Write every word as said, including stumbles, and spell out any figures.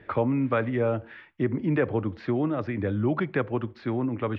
kommen, weil ihr eben in der Produktion, also in der Logik der Produktion unglaublich